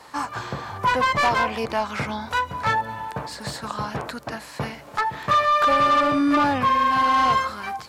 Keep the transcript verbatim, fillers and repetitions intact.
de parler d'argent. Ce sera tout à fait comme à la radio.